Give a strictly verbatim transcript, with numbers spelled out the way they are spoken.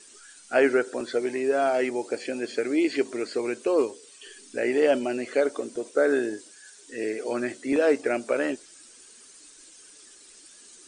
Hay responsabilidad, hay vocación de servicio, pero sobre todo la idea es manejar con total eh, honestidad y transparencia